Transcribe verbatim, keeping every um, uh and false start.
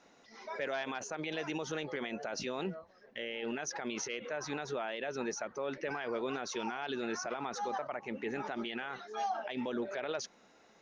pero además también les dimos una implementación, eh, unas camisetas y unas sudaderas donde está todo el tema de juegos nacionales, donde está la mascota para que empiecen también a, a involucrar a las